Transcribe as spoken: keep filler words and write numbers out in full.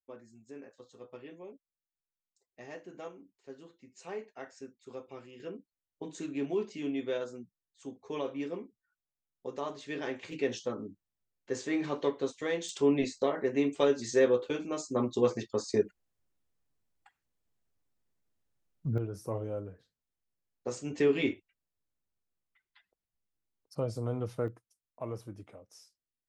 mal diesen Sinn, etwas zu reparieren wollen. Er hätte dann versucht, die Zeitachse zu reparieren, unzählige Multi-Universen zu kollabieren und dadurch wäre ein Krieg entstanden. Deswegen hat Doktor Strange Tony Stark in dem Fall sich selber töten lassen, damit sowas nicht passiert. Wilde Story, ehrlich. Das ist eine Theorie. Das heißt im Endeffekt, alles wie die Katz.